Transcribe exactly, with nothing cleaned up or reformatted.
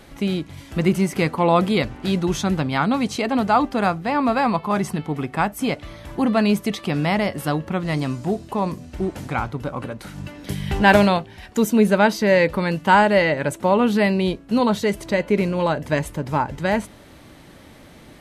medicinske ekologije i Dušan Damjanović, jedan od autora veoma, veoma korisne publikacije Urbanističke mere za upravljanjem bukom u gradu Beogradu. Naravno, tu smo i za vaše komentare raspoloženi nula šest četiri nula dva nula dva dvesta.